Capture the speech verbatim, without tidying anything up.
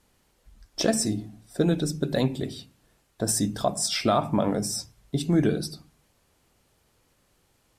Jessie findet es bedenklich, dass sie trotz Schlafmangels nicht müde ist.